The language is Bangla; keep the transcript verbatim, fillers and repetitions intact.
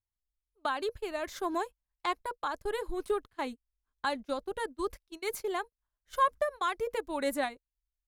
বাড়ি ফেরার সময় একটা পাথরে হোঁচট খাই আর যতটা দুধ কিনেছিলাম সবটা মাটিতে পড়ে যায়।